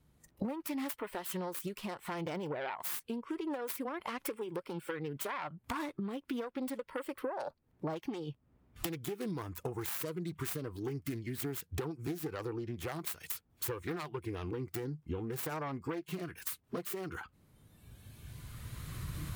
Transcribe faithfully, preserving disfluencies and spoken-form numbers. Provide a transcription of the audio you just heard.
LinkedIn has professionals you can't find anywhere else, including those who aren't actively looking for a new job, but might be open to the perfect role, like me. In a given month, over seventy percent of LinkedIn users don't visit other leading job sites. So if you're not looking on LinkedIn, you'll miss out on great candidates, like Sandra.